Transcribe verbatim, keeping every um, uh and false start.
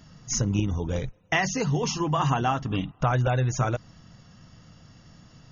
संगीन हो गए। ऐसे होशरुबा हालात में ताजदार रिसालत